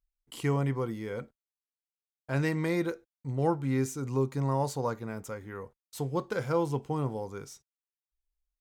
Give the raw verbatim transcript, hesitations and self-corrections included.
kill anybody yet. And they made Morbius looking also like an anti-hero. So what the hell is the point of all this?